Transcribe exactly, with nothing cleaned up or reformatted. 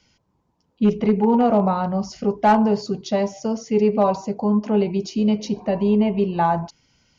Il tribuno romano, sfruttando il successo, si rivolse contro le vicine cittadine e villaggi.